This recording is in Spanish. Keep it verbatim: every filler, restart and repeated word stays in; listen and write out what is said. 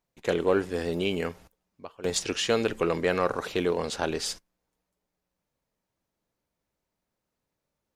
Practica el golf desde niño, bajo la instrucción del colombiano Rogelio González.